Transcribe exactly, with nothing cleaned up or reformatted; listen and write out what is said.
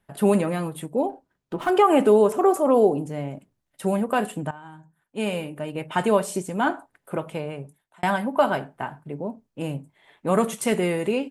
좋은 영향을 주고 또 환경에도 서로서로 이제 좋은 효과를 준다. 예, 그러니까 이게 바디워시지만 그렇게 다양한 효과가 있다. 그리고 예, 여러 주체들이